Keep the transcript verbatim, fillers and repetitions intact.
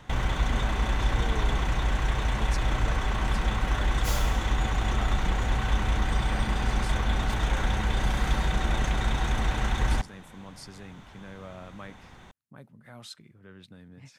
What's his name from Monsters Incorporated? You know, uh, Mike Mike Wazowski, whatever his name is.